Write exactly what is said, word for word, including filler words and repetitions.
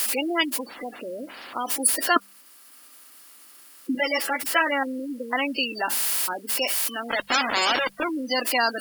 ಇನ್ಹ್ಯಾಂಡ್ ಪುಸ್ತಕ ಆ ಪುಸ್ತಕ ಬೆಲೆ ಕಟ್ತಾರೆ ಅನ್ನೋ ಗ್ಯಾರಂಟಿ ಇಲ್ಲ. ಅದಕ್ಕೆ ನಂಗೆ ಮಾರೋದು ಹಿಂಜರಿಕೆ ಆಗುತ್ತೆ.